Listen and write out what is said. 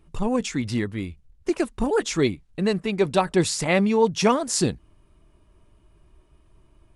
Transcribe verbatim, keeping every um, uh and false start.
Poetry, dear bee. Think of poetry, and then think of Doctor Samuel Johnson.